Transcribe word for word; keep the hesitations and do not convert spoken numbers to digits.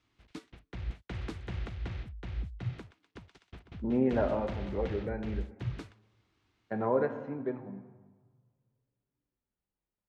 نيلة، اه كان بيقعد يقول لها نيلة. كان هو ده السين بينهم.